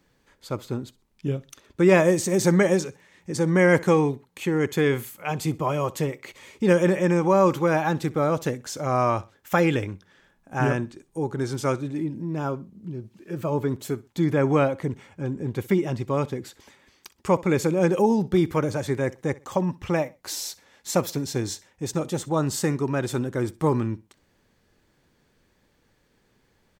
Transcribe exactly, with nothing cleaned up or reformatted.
substance. Yeah. But yeah, it's it's a it's, it's a miracle curative antibiotic. You know, in in a world where antibiotics are failing and yep. organisms are now you know, evolving to do their work and, and, and defeat antibiotics, propolis and, and all bee products actually they're they're complex substances. It's not just one single medicine that goes boom and